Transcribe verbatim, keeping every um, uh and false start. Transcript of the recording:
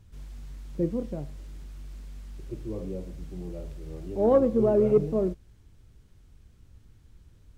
Sei forzato. E tu avevi un po'. Oh, mi tu avevi